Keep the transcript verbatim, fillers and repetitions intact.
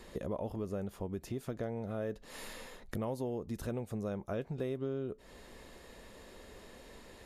aber auch über seine V B T-Vergangenheit. Genauso die Trennung von seinem alten Label.